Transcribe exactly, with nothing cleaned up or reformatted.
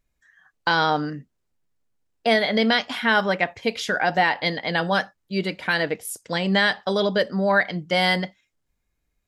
Um, and, and they might have like a picture of that. And, and I want you to kind of explain that a little bit more. And then